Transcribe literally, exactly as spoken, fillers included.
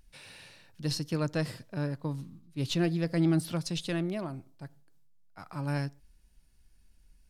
v deseti letech jako většina dívek ani menstruaci ještě neměla. Tak, ale